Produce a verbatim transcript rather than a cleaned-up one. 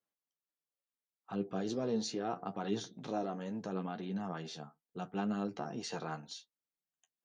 Al País Valencià apareix rarament a la Marina Baixa, la Plana Alta i Serrans.